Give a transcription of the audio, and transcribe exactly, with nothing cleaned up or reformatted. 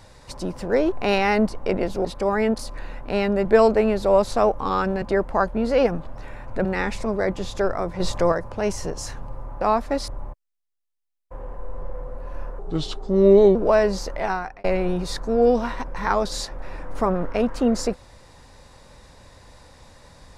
sixty-three, and it is historians, and the building is also on the Deer Park Museum, the National Register of Historic Places. The office. The school was uh, a schoolhouse from eighteen sixty.